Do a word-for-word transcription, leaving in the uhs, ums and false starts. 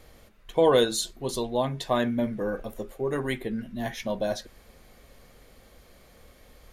Torres was a longtime member of the Puerto Rican national basketball team.